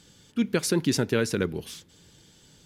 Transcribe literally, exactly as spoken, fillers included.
Toute personne qui s'intéresse à la bourse.